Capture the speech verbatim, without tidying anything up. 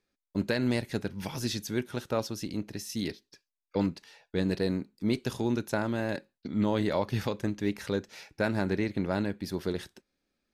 Und dann merkt er, was ist jetzt wirklich das, was sie interessiert. Und wenn er dann mit den Kunden zusammen neue Angebote entwickelt, dann haben er irgendwann etwas, wo vielleicht